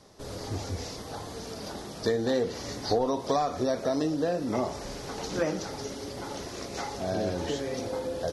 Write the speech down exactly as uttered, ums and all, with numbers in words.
Then they four o'clock you are coming there? No. When? Uh,